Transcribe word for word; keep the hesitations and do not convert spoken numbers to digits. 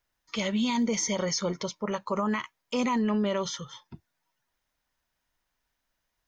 que habían de ser resueltos por la corona eran numerosos.